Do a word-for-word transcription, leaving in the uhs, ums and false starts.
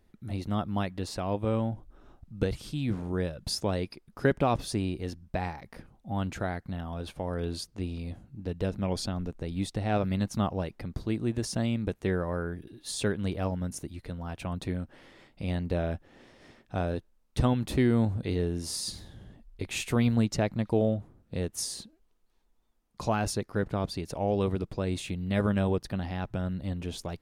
he's not Mike DeSalvo, but he rips. Like, Cryptopsy is back on track now as far as the the death metal sound that they used to have. I mean, it's not like completely the same, but there are certainly elements that you can latch onto. And uh, uh, Tome two is extremely technical. It's classic Cryptopsy. It's all over the place. You never know what's going to happen in just like